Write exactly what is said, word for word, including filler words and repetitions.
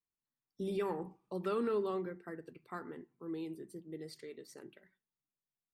Lyon, although no longer part of the department, remains its administrative centre.